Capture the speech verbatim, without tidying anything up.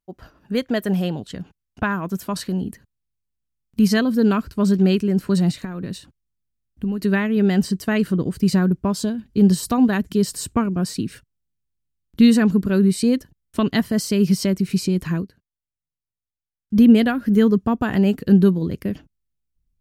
op, wit met een hemeltje. Pa had het vastgeniet. Diezelfde nacht was het meetlint voor zijn schouders. De mortuariummensen twijfelden of die zouden passen in de standaardkist Sparmassief. Duurzaam geproduceerd, van F S C gecertificeerd hout. Die middag deelden papa en ik een dubbellikker.